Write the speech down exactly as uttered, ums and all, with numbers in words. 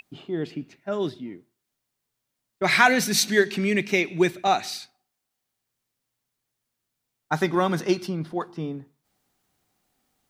He hears, he tells you. So how does the Spirit communicate with us? I think Romans eighteen fourteen